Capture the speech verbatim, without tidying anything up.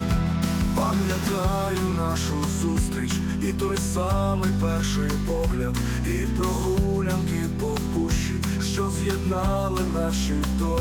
Пам'ятаю нашу зустріч, і той самий перший погляд, і прогулянки по пущі, що з'єднали наші долі.